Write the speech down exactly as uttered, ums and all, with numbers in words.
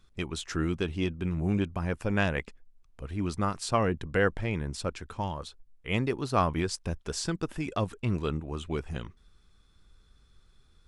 It was true that he had been wounded by a fanatic, but he was not sorry to bear pain in such a cause, and it was obvious that the sympathy of England was with him.